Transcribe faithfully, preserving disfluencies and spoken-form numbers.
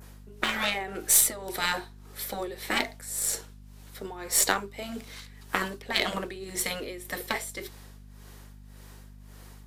B I M silver foil effects for my stamping, and the plate I'm going to be using is the Festive